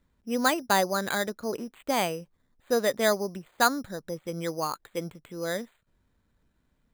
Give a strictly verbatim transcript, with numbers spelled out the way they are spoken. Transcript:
You might buy one article each day, so that there will be some purpose in your walks into tours.